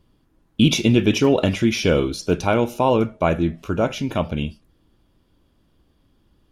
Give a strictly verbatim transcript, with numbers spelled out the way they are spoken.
Each individual entry shows the title followed by the production company.